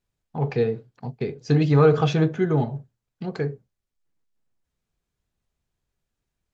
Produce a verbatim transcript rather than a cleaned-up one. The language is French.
Ok, ok. C'est lui qui va le cracher le plus loin. Ok.